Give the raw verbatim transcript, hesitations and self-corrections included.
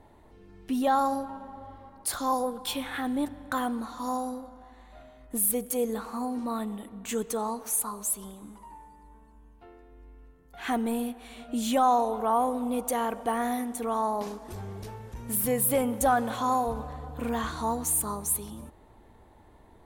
بیا تا که همه غمها ز دلهامان جدا سازیم، همه یاران دربند را ز زندانها رها سازیم.